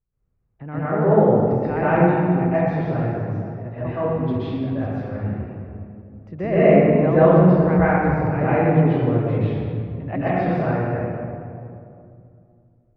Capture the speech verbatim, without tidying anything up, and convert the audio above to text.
And our, and our goal is to guide you through exercises that help you achieve that serenity. Today, we delve into the practice of guided visualization, an exercise that